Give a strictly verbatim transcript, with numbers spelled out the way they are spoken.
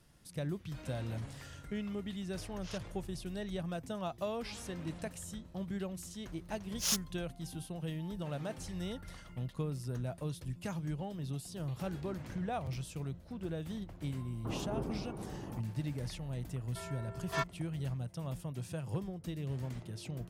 jusqu'à l'hôpital. Une mobilisation interprofessionnelle hier matin à Auch, celle des taxis, ambulanciers et agriculteurs qui se sont réunis dans la matinée. En cause la hausse du carburant, mais aussi un ras-le-bol plus large sur le coût de la vie et les charges. Une délégation a été reçue à la préfecture hier matin afin de faire remonter les revendications auprès